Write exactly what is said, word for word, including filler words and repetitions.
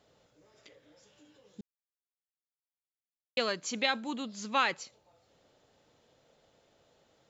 Тебя будут звать.